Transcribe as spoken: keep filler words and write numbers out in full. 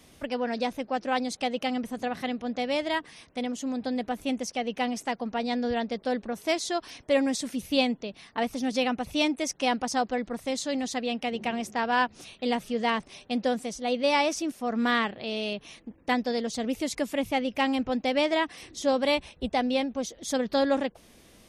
Porque bueno, ya hace cuatro años que Adican empezó a trabajar en Pontevedra, tenemos un montón de pacientes que Adican está acompañando durante todo el proceso, pero no es suficiente. A veces nos llegan pacientes que han pasado por el proceso y no sabían que Adican estaba en la ciudad. Entonces, la idea es informar eh, tanto de los servicios que ofrece Adican en Pontevedra sobre y también pues sobre todos los recursos